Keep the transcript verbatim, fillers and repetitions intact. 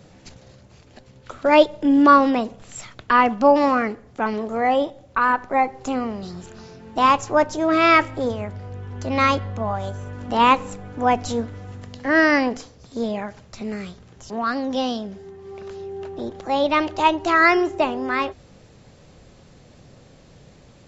Great moments are born from great opportunities. That's what you have here tonight, boys. That's what you earned here tonight. One game. We played them ten times, they might